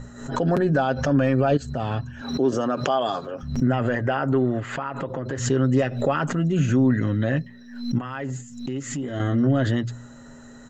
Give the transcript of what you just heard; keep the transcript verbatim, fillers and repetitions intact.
A comunidade também vai estar usando a palavra. Na verdade, o fato aconteceu no dia quatro de julho, né? Mas esse ano a gente